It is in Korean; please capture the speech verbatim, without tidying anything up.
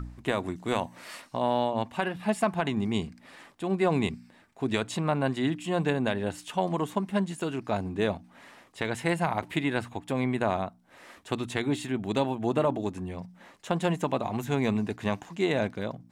함께하고 있고요. 어, 팔삼팔이 님이 쫑디 형님 곧 여친 만난 지 일 주년 되는 날이라서 처음으로 손편지 써줄까 하는데요. 제가 세상 악필이라서 걱정입니다. 저도 제 글씨를 못, 알아, 못 알아보거든요. 천천히 써봐도 아무 소용이 없는데 그냥 포기해야 할까요?